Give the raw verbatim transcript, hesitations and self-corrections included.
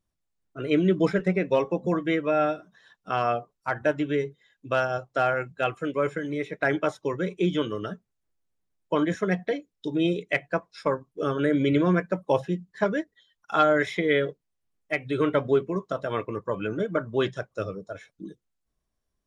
মানে এমনি বসে থেকে গল্প করবে বা আড্ডা দিবে বা তার গার্লফ্রেন্ড বয়ফ্রেন্ড নিয়ে এসে টাইম পাস করবে এই জন্য না। কন্ডিশন একটাই, তুমি এক কাপ মানে মিনিমাম এক কাপ কফি খাবে আর সে এক দুই ঘন্টা বই পড়ুক, তাতে আমার কোনো প্রবলেম নেই, বাট বই থাকতে হবে তার সামনে।